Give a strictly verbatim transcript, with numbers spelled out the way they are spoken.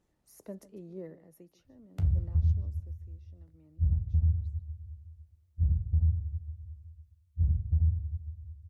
spent a year as a chairman of the National Association of Manufacturers.